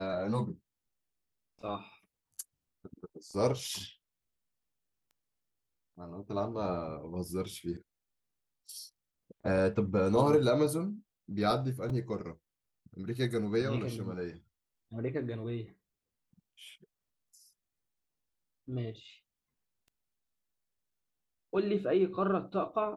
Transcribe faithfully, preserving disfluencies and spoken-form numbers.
آه نوبل. صح. ما بهزرش. المعلومات العامة ما بهزرش فيها. آه طب نهر الأمازون بيعدي في أنهي قارة؟ أمريكا الجنوبية ولا أمريكا الجنوبية. الشمالية؟ أمريكا الجنوبية. ماشي. قول لي في أي قارة تقع